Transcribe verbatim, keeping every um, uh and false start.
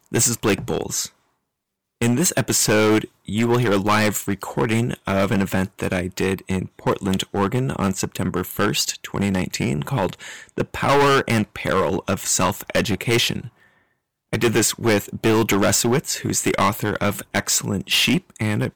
This is Blake Bowles. In this episode, you will hear a live recording of an event that I did in Portland, Oregon on September first, twenty nineteen, called The Power and Peril of Self-Education. I did this with Bill Deresiewicz, who's the author of Excellent Sheep and a